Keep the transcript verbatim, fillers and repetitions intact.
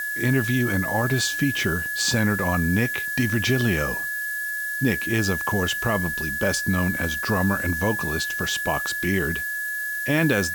interview and artist feature centered on Nick DiVirgilio. Nick is, of course, probably best known as drummer and vocalist for Spock's Beard, and as